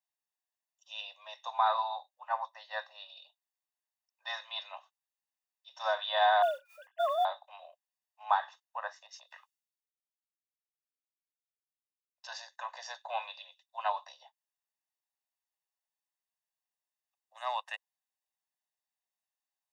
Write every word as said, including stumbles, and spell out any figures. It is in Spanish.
eh, me he tomado una botella de, de Smirnoff y todavía como mal, por así decirlo. Entonces creo que ese es como mi límite, una botella. Una botella.